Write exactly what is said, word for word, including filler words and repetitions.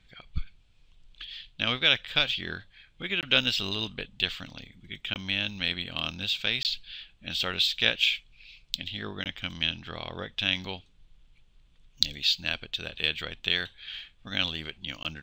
up. Now we've got a cut here. We could have done this a little bit differently. We could come in maybe on this face and start a sketch. And here we're going to come in, draw a rectangle, maybe snap it to that edge right there. We're going to leave it, you know, under